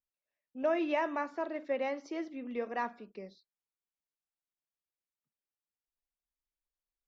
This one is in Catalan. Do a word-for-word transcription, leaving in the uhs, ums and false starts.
No hi ha massa referències bibliogràfiques.